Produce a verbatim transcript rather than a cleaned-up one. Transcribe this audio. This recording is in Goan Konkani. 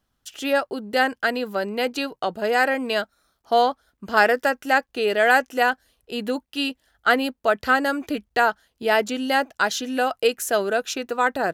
राष्ट्रीय उद्यान आनी वन्यजीव अभयारण्य हो भारतांतल्या केरळांतल्या इदुक्की आनी पठानमथिट्टा ह्या जिल्ह्यांत आशिल्लो एक संरक्षीत वाठार.